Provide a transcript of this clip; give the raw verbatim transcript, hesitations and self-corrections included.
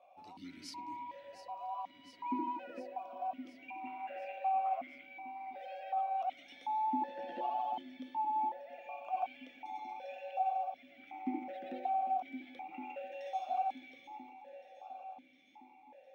زندگی رسیدیم.